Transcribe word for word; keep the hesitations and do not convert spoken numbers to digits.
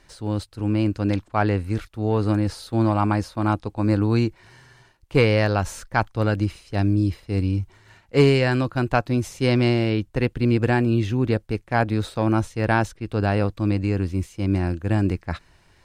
suo strumento nel quale è virtuoso, nessuno l'ha mai suonato come lui, che è la scatola di fiammiferi. E hanno cantato insieme i tre primi brani Ingiuria, Peccato e O Sol Nascerá, scritto da Elton Medeiros insieme al grande Carlos.